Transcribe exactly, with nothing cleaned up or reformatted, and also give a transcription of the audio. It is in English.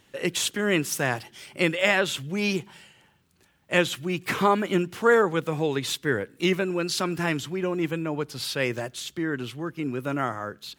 experience that. And as we as we come in prayer with the Holy Spirit, even when sometimes we don't even know what to say, that Spirit is working within our hearts.